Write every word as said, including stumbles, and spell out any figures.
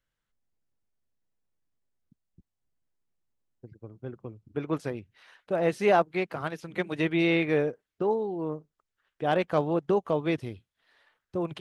बिल्कुल बिल्कुल बिल्कुल सही। तो ऐसी आपकी कहानी सुन के मुझे भी एक दो प्यारे कौवे दो कौवे थे। तो